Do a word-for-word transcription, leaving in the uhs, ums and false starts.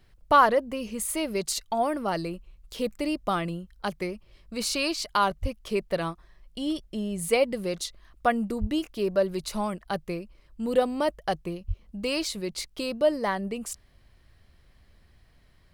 ਭਾਰਤ ਦੇ ਹਿੱਸੇ ਵਿੱਚ ਆਉਣ ਵਾਲੇ ਖੇਤਰੀ ਪਾਣੀ ਅਤੇ ਵਿਸ਼ੇਸ਼ ਆਰਥਿਕ ਖੇਤਰਾਂ ਈ ਈ ਜ਼ੈਡ ਵਿੱਚ ਪਣਡੁੱਬੀ ਕੇਬਲ ਵਿਛਾਉਣ ਅਤੇ ਮੁਰੰਮਤ ਅਤੇ ਦੇਸ਼ ਵਿੱਚ ਕੇਬਲ ਲੈਂਡਿੰਗ